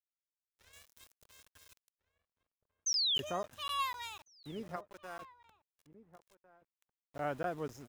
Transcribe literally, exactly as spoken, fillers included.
It's all. You need help with that. You need help with that. Uh, that was